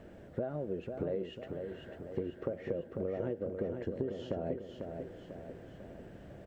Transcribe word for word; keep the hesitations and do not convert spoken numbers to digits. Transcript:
valve is placed, the pressure will either go to this side